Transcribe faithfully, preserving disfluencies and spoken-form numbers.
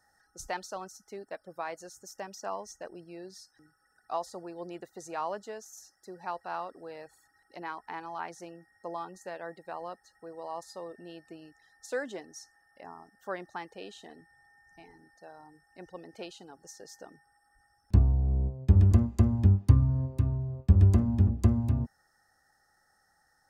the Stem Cell Institute that provides us the stem cells that we use. Also, we will need the physiologists to help out with anal- analyzing the lungs that are developed. We will also need the surgeons uh, for implantation and um, implementation of the system.